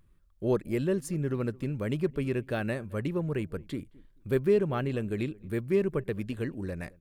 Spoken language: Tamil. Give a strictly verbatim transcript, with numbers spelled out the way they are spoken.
ஓர் எல்எல்சி நிறுவனத்தின் வணிகப் பெயருக்கான வடிவமுறை பற்றி வெவ்வேறு மாநிலங்களில் வெவ்வேறுபட்ட விதிகள் உள்ளன.